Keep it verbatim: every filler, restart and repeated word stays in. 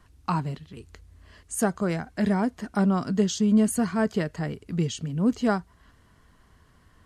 averrig. Szakolja rát ano dešinja sahatjataj biš minutja,